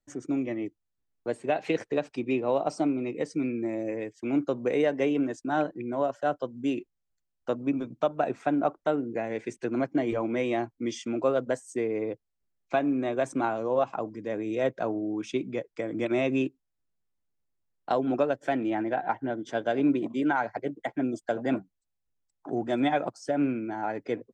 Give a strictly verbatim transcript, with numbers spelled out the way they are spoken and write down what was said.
في فنون جميله، بس لا في اختلاف كبير. هو اصلا من الاسم ان فنون تطبيقيه جاي من اسمها ان هو فيها تطبيق تطبيق بنطبق الفن اكتر في استخداماتنا اليوميه، مش مجرد بس فن رسم على لوح او جداريات او شيء جمالي او مجرد فن يعني. لا احنا شغالين بايدينا على حاجات احنا بنستخدمها، وجميع الاقسام على كده.